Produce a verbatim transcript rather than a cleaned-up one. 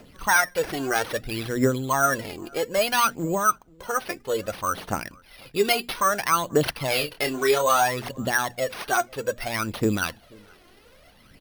practicing recipes or you're learning, it may not work perfectly the first time. You may turn out this cake and realize that it stuck to the pan too much.